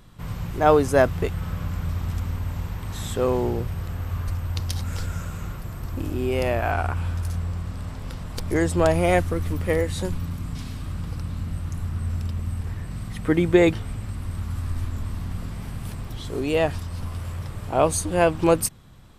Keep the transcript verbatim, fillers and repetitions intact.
Now is epic. So yeah, here's my hand for comparison. It's pretty big. So yeah, I also have mud